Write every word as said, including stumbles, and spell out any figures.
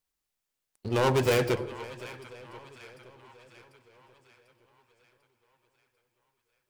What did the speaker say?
اللي هو بدايته.